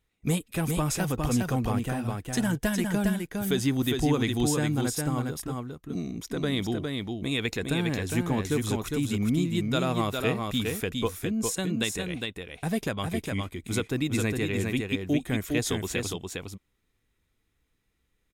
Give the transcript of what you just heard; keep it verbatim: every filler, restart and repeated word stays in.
Mais quand vous Mais pensez quand à votre premier compte bancaire, bancaire, tu sais, dans le temps à l'école, l'école, vous faisiez vos dépôts avec vos scènes dans la petite enveloppe. Mmh, c'était bien beau. beau. Mais avec le temps, avec ce compte-là vous a coûté des milliers de dollars en frais, puis vous ne faites pas une scène d'intérêt. Avec la banque Q, vous obtenez des intérêts élevés et aucun frais sur vos services.